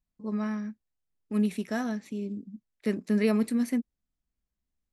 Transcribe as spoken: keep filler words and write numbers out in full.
poco más unificada, así ten- tendría mucho más sentido.